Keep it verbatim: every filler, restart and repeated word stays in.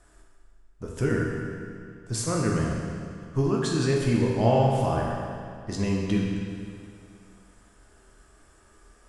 The third, the Slender Man, who looks as if he were all fire, is named Duke.